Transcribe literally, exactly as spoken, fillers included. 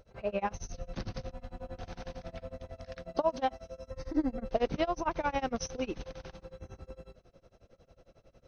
Pass. Told ya. It feels like I am asleep.